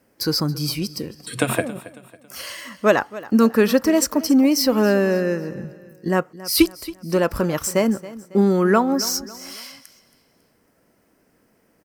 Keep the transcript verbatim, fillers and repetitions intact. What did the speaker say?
soixante-dix-huit. Tout à fait. Voilà. Donc, euh, je te laisse continuer sur euh, la suite de la première scène. On lance